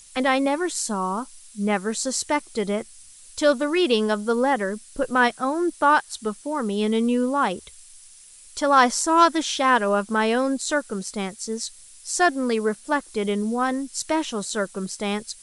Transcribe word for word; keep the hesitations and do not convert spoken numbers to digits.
and I never saw, never suspected it, till the reading of the letter put my own thoughts before me in a new light, till I saw the shadow of my own circumstances suddenly reflected in one special circumstance